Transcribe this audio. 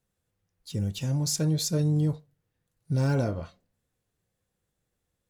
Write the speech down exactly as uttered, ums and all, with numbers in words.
Kino kyamusanyusa nnyo n'alaba